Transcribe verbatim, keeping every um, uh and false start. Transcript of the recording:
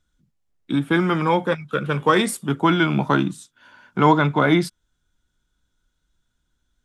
الفيلم من هو كان كان كان كويس بكل المقاييس، اللي هو كان كويس.